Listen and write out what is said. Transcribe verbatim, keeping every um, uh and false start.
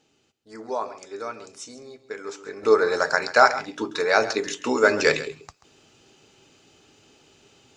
Gli uomini e le donne insigni per lo splendore della carità e di tutte le altre virtù evangeliche.